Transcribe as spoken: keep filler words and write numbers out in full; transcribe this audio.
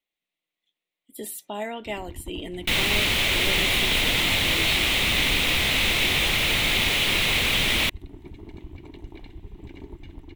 It's a spiral galaxy in the corner of the River Constellation.